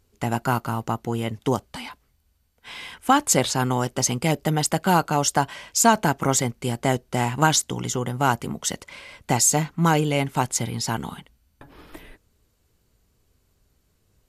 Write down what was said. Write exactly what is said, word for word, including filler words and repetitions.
merkittävä kaakaopapujen tuottaja. Fazer sanoo, että sen käyttämästä kaakaosta sata prosenttia täyttää vastuullisuuden vaatimukset. Tässä mailleen Fazerin sanoin.